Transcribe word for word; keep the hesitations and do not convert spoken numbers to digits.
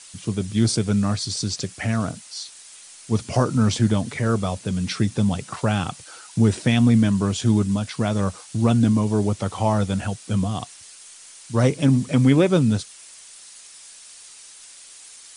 with abusive and narcissistic parents, with partners who don't care about them and treat them like crap, with family members who would much rather run them over with a car than help them up, right? And and we live in this